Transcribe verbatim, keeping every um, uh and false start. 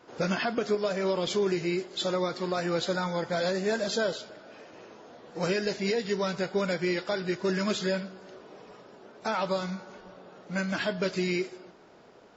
فمحبة الله ورسوله صلوات الله وسلامه وبركاته عليه هي الأساس، وهي التي يجب أن تكون في قلب كل مسلم أعظم من محبة